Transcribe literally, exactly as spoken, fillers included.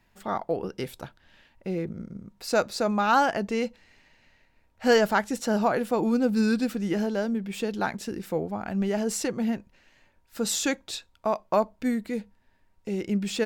fra året efter. Øhm, så, så meget af det havde jeg faktisk taget højde for, uden at vide det, fordi jeg havde lavet mit budget lang tid i forvejen. Men jeg havde simpelthen forsøgt at opbygge øh, en budget